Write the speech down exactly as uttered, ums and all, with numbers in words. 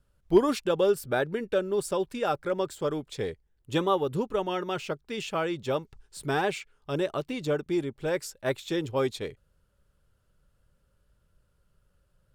પુરુષ ડબલ્સ બેડમિન્ટનનું સૌથી આક્રમક સ્વરૂપ છે, જેમાં વધુ પ્રમાણમાં શક્તિશાળી જમ્પ, સ્મેશ અને અતિ ઝડપી રિફ્લેક્સ એક્સચેન્જ હોય છે.